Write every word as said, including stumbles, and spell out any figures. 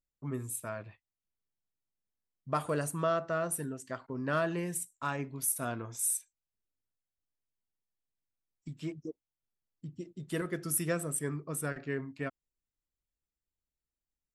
comenzar. Bajo las matas, en los cajonales, hay gusanos. Y, que- y, que- y quiero que tú sigas haciendo, o sea, que, que